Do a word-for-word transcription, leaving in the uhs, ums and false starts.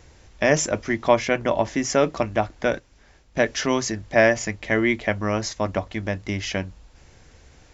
as a precaution the officers conducted patrols in pairs and carried cameras for documentation